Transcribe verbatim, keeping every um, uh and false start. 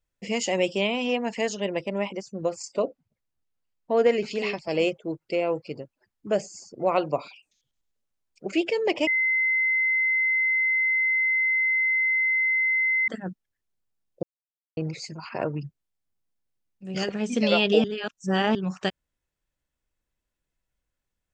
ما فيهاش اماكن، يعني هي ما فيهاش غير مكان واحد اسمه باص ستوب، هو ده اللي فيه اوكي. الحفلات وبتاع وكده، بس وعلى البحر. وفي كام مكان. دهب. نفسي اروحها قوي. بجد بحس اخواتي ان هي ليها راحوا. ليها ستايل مختلف.